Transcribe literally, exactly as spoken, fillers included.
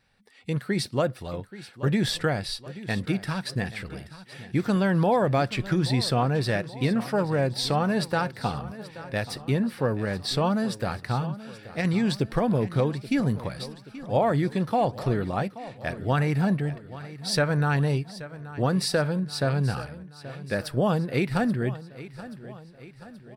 Increase blood flow, reduce stress, and detox naturally. You can learn more about jacuzzi saunas at infrared saunas dot com. That's infrared saunas dot com, and use the promo code HealingQuest. Or you can call Clearlight at one eight hundred, seven nine eight, one seven seven nine. That's one eight hundred,